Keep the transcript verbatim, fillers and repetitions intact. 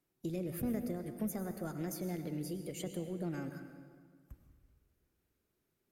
Il est le fondateur du Conservatoire national de musique de Châteauroux dans l'Indre.